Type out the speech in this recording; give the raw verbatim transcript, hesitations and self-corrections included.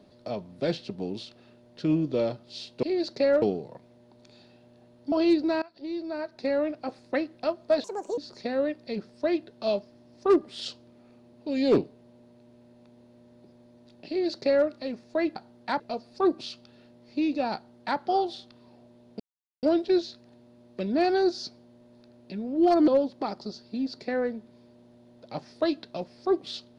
of vegetables to the store. He's carrying. No, he's not. He's not carrying a freight of vegetables. He's carrying a freight of fruits. Who are you? He's carrying a freight of fruits. He got apples, oranges, bananas, and one of those boxes. He's carrying a freight of fruits.